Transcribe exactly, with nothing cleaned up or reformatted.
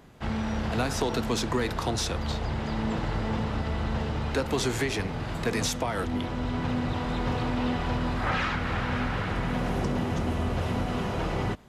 And I thought that was a great concept. That was a vision that inspired me.